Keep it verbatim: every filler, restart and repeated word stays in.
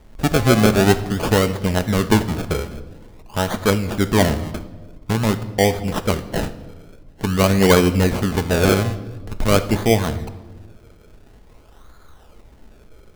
People who never wish to be friends and have no business here. I explained the blonde, almost awesome state, from running away with notions of her own, prepared beforehand.